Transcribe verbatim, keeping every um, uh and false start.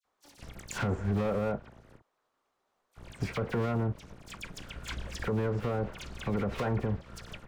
How do you like that? He's fucking around him. He's on the other side. I'm gonna flank him.